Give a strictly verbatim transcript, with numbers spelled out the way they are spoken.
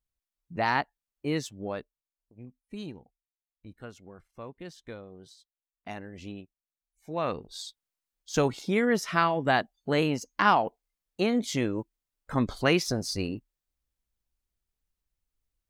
That is what you feel, because where focus goes, energy flows. So here is how that plays out into complacency